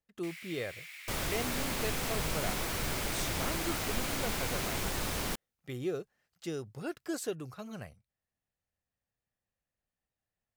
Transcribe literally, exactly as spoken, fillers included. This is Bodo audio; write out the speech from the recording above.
पीयर-टू-पीयर लेन्डिं प्लेटफर्मफोरा इसिबां गोख्रैनो मुंदांखा जाबाय, बेयो जोबोद गोसो दुंखांहोनाय!